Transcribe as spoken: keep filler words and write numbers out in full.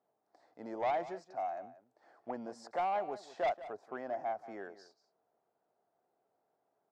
In Elijah's time, when the sky was shut for three and a half years,